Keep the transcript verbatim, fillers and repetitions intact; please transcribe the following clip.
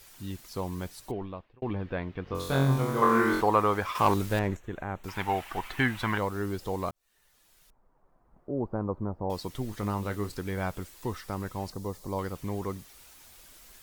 gick som ett skållatroll helt enkelt. Och sen miljarder U S-dollar, då är vi halvvägs till Apples nivå på tusen miljarder U S-dollar. Och sen då som jag sa, så torsdagen andra augusti blev Apple första amerikanska börsbolaget att nå då